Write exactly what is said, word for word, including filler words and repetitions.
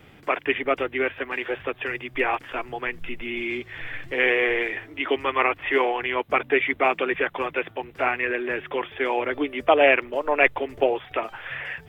partecipato a diverse manifestazioni di piazza, a momenti di, eh, di commemorazioni, ho partecipato alle fiaccolate spontanee delle scorse ore, quindi Palermo non è composta